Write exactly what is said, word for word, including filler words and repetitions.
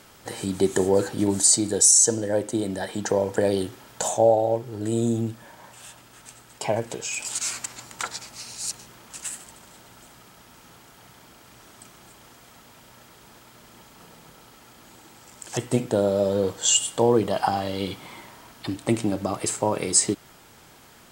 he did the work. You will see the similarity in that he draw very tall, lean characters. I think the story that I am thinking about as far as his